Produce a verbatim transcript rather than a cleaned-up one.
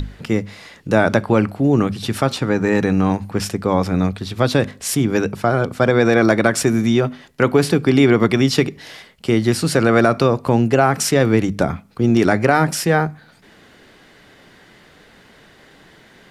che da, da qualcuno che ci faccia vedere, no, queste cose, no? Che ci faccia sì ved- fa- fare vedere la grazia di Dio, però questo equilibrio, perché dice che, che Gesù si è rivelato con grazia e verità, quindi la grazia